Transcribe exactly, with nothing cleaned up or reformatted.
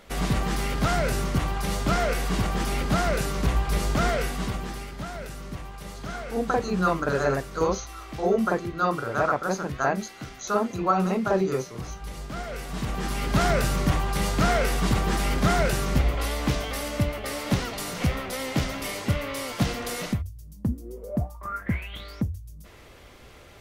Un petit nombre d'electors o un petit nombre de representants són igualment perillosos.